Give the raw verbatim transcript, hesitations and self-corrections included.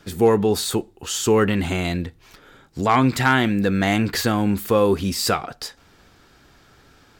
his vorpal so- sword in hand. Long time the manxome foe he sought.